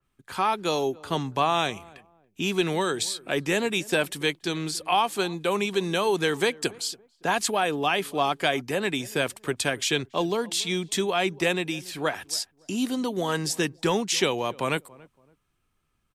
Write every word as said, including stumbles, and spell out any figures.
Chicago combined. Even worse, identity theft victims often don't even know they're victims. That's why LifeLock Identity Theft Protection alerts you to identity threats, even the ones that don't show up on a